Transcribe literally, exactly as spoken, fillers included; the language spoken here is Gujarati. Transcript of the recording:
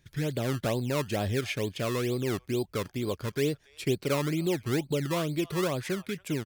ત્યાં ડાઉનટાઉનમાં જાહેર શૌચાલયોનો ઉપયોગ કરતી વખતે છેતરામણીનો ભોગ બનવા અંગે થોડો આશંકિત છું.